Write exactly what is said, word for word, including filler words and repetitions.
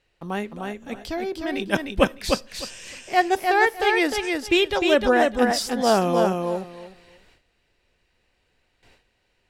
I, I, I carry many, many books. books. And the third, and the third thing, is, thing is be deliberate, be deliberate and slow. And slow.